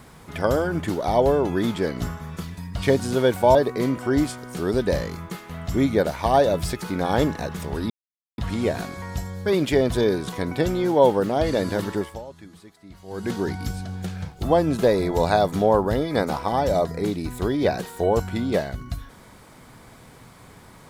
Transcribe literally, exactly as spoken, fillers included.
Turn to our region. Chances of it falling increase through the day. We get a high of sixty-nine at three p.m. Rain chances continue overnight and temperatures fall to sixty-four degrees. Wednesday will have more rain and a high of eighty-three at four p.m.